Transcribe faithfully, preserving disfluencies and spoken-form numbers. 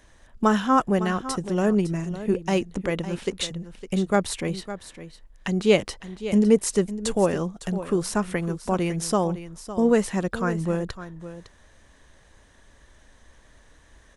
My heart went out to the lonely man who ate the bread of affliction in Grub Street. And yet, in the midst of toil and cruel suffering of body and soul, always had a kind word.